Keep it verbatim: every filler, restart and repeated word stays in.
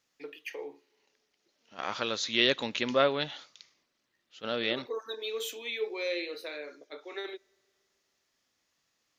Lo que show. Ájala, si ella con quién va, güey. Suena bien. Va con un amigo suyo, güey. O sea, va con un amigo.